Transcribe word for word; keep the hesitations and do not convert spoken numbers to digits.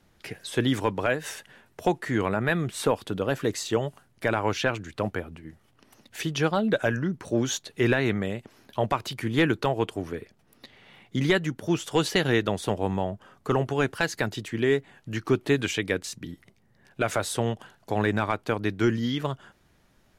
Ce livre bref procure la même sorte de réflexion qu'à la recherche du temps perdu. Fitzgerald a lu Proust et l'a aimé, en particulier Le temps retrouvé. Il y a du Proust resserré dans son roman, que l'on pourrait presque intituler « Du côté de chez Gatsby ». La façon qu'ont les narrateurs des deux livres